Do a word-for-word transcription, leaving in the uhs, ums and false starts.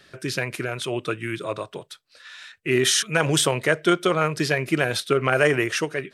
tizenkilenc óta gyűjt adatot. És nem huszonkettőtől, hanem tizenkilenctől már elég sok, egy